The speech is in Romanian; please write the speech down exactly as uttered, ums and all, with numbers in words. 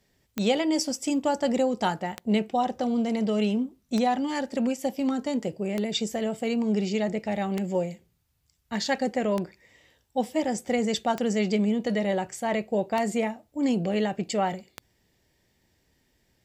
Ele ne susțin toată greutatea, ne poartă unde ne dorim, iar noi ar trebui să fim atente cu ele și să le oferim îngrijirea de care au nevoie. Așa că te rog, oferă-ți treizeci-patruzeci de minute de relaxare cu ocazia unei băi la picioare.